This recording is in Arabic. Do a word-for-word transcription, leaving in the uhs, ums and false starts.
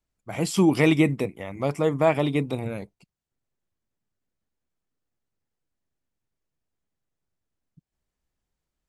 بحسه غالي جدا، يعني النايت لايف بقى غالي جدا هناك.